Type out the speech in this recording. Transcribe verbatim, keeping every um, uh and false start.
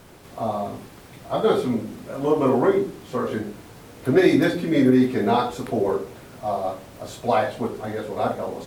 Uh, I've done some, a little bit of researching. To me, this community cannot support uh, a splash, with I guess what I call a